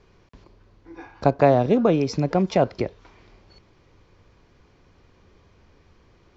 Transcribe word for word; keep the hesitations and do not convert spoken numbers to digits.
какая рыба есть на камчатке